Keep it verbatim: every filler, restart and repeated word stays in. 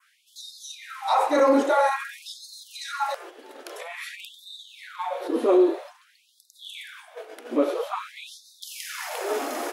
আজকের অনুষ্ঠানে সোশ্যাল